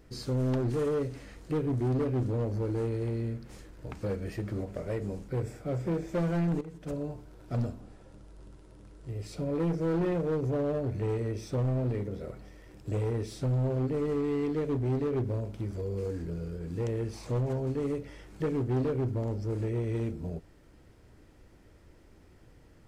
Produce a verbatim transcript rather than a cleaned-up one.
Sont les, les rubis, les rubans volés. Mon père, c'est toujours pareil, mon père a fait faire un étang. Ah non. Laissons-les voler au vent, laissons-les comme ça. Laissons-les, les rubis, les rubans qui volent. Laissons-les, les rubis, les rubans voler. Bon.